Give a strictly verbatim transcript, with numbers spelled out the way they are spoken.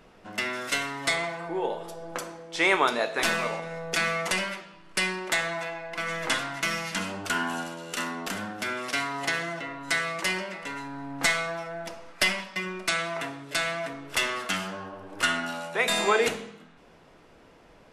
Cool. Jam on that thing a little. Thanks, Woody.